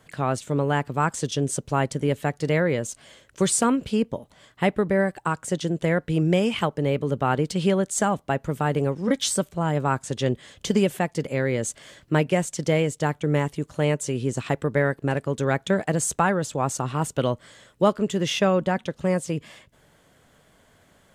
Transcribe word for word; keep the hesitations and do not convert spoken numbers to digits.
caused from a lack of oxygen supply to the affected areas. For some people, hyperbaric oxygen therapy may help enable the body to heal itself by providing a rich supply of oxygen to the affected areas. My guest today is Doctor Matthew Clancy. He's a hyperbaric medical director at Aspirus Wausau Hospital. Welcome to the show, Doctor Clancy.